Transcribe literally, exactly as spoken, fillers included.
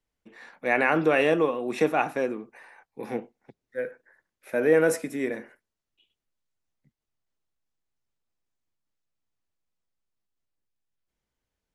يعني عنده عيال وشاف احفاده. فدي ناس كتيرة.